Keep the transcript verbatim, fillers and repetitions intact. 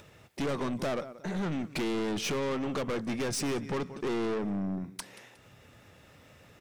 Te iba a contar que yo nunca practiqué así deporte, eh,